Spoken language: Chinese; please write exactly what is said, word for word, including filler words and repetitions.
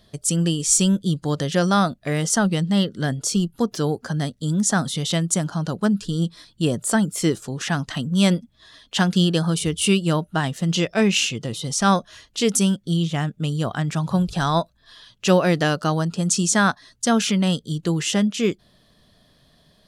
经历新一波的热浪，而校园内冷气不足可能影响学生健康的问题也再次浮上台面。长堤联合学区有 百分之二十 的学校至今依然没有安装空调。周二的高温天气下，教室内一度升至